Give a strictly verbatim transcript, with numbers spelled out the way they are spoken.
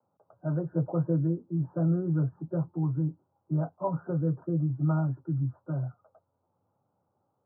Avec ce procédé, il s'amuse à superposer et à enchevêtrer les images publicitaires.